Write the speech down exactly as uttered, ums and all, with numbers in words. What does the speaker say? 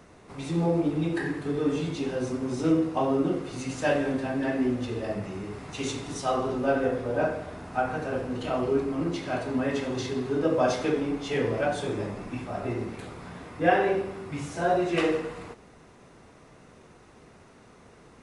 bizim o milli kriptoloji cihazımızın alınıp fiziksel yöntemlerle incelendiği, çeşitli saldırılar yapılarak arka tarafındaki algoritmanın çıkartılmaya çalışıldığı da başka bir şey olarak söylendi, ifade ediliyor. Yani biz sadece